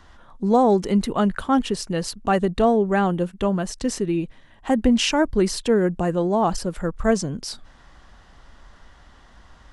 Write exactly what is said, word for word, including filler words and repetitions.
lulled into unconsciousness by the dull round of domesticity, had been sharply stirred by the loss of her presence.